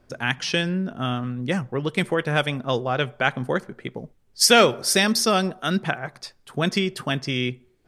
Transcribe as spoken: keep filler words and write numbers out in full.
action. Um, yeah, we're looking forward to having a lot of back and forth with people. So Samsung Unpacked twenty twenty